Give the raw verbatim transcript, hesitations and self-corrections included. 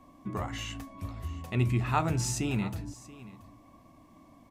brush. And if you haven't seen it,